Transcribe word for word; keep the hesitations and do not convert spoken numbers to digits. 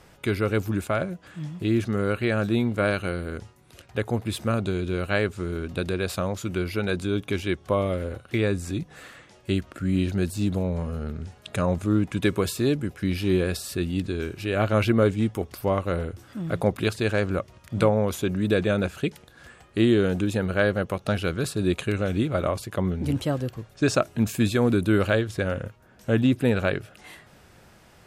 que j'aurais voulu faire mm-hmm. et je me réenligne vers euh, l'accomplissement de, de rêves euh, d'adolescence ou de jeune adulte que j'ai pas euh, réalisé. Et puis, je me dis, bon, euh, quand on veut, tout est possible. Et puis, j'ai essayé de... J'ai arrangé ma vie pour pouvoir euh, mm-hmm. accomplir ces rêves-là, dont celui d'aller en Afrique. Et un deuxième rêve important que j'avais, c'est d'écrire un livre. Alors, c'est comme une... D'une pierre deux coups. C'est ça, une fusion de deux rêves. C'est un, un livre plein de rêves.